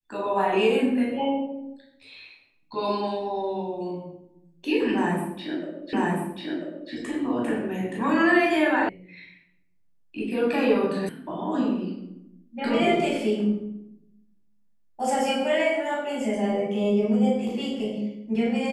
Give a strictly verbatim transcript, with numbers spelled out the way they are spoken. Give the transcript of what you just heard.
como valiente, como... ¿Quién más? Yo, más, yo, yo tengo otra en mente. Bueno, una de llevar. Y creo que hay otras. Ay, Yo me como... identifico. O sea, si yo fuera una princesa de que yo me identifique, yo me